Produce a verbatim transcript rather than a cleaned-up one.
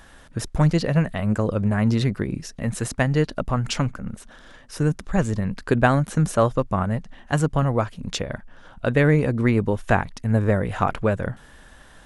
was pointed at an angle of ninety degrees and suspended upon trunkins, so that the president could balance himself upon it as upon a rocking chair, a very agreeable fact in the very hot weather.